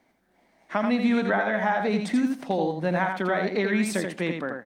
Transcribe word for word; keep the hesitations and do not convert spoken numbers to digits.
How many of you would rather have a tooth pulled than have to write a research paper?